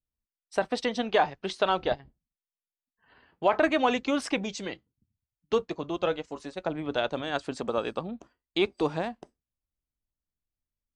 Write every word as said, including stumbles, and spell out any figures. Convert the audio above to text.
Surface tension क्या है, पृष्ठ तनाव क्या है? वाटर के मॉलिक्यूल्स के बीच में दो देखो दो तरह के फोर्सेस है, कल भी बताया था मैं, आज फिर से बता देता हूं। एक तो है